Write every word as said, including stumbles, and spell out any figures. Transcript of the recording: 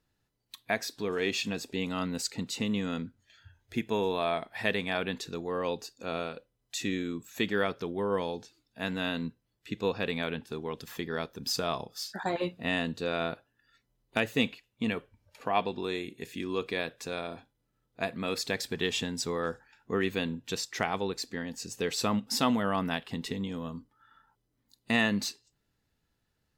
exploration as being on this continuum. People are heading out into the world uh, to figure out the world, and then people heading out into the world to figure out themselves. Right. And uh, I think, you know, probably if you look at uh, at most expeditions or or even just travel experiences, they're some somewhere on that continuum. And